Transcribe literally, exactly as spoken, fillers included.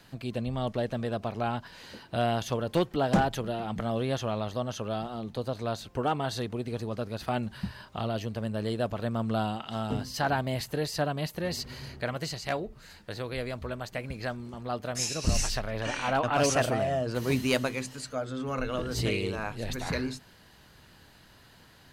Aquí tenim el plaer també de parlar eh, sobre tot plegat, sobre emprenedoria, sobre les dones, sobre el, tots els programes i polítiques d'igualtat que es fan a l'Ajuntament de Lleida. Parlem amb la eh, Sara Mestres, Sara Mestres, que ara mateix seu, penseu que hi havia problemes tècnics amb, amb l'altre micro, però no passa res, ara, ara, no ara ho resolem. Res, avui dia amb aquestes coses ho arregleu de sí, seguida, ja especialista.